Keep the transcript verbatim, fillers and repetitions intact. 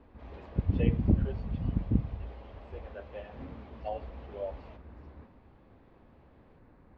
James Christie, the lead singer der Band, außen Ross.